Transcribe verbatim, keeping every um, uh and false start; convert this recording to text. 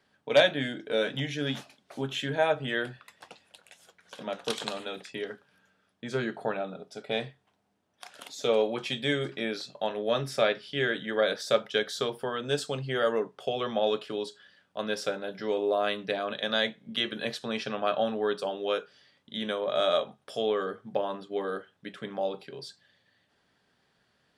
what I do, uh, usually what you have here, in my personal notes here, these are your Cornell notes, okay? So what you do is on one side here you write a subject. So for in this one here I wrote polar molecules on this side, and I drew a line down, and I gave an explanation on my own words on what, you know, uh, polar bonds were between molecules.